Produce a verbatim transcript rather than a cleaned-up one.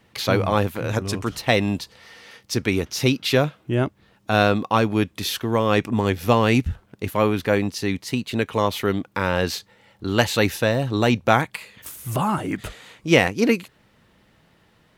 So oh, I've had Lord. to pretend to be a teacher. Yeah. Um, I would describe my vibe if I was going to teach in a classroom as laissez-faire, laid back. Vibe? Yeah, you know,